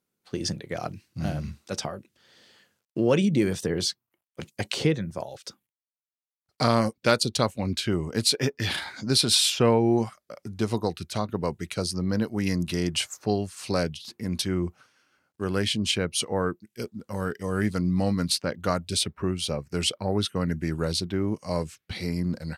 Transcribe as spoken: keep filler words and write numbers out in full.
pleasing to God. Mm. Um, that's hard. What do you do if there's a kid involved? Uh, that's a tough one too. It's it, this is so difficult to talk about because the minute we engage full-fledged into relationships or or or even moments that God disapproves of, there's always going to be residue of pain and